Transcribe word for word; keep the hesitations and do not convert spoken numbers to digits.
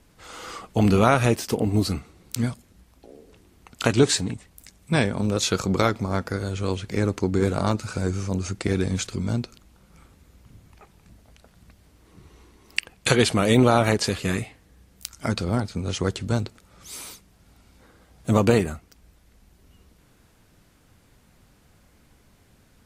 Om de waarheid te ontmoeten. Ja. Het lukt ze niet. Nee, omdat ze gebruik maken, zoals ik eerder probeerde aan te geven, van de verkeerde instrumenten. Er is maar één waarheid, zeg jij. Uiteraard, en dat is wat je bent. En wat ben je dan?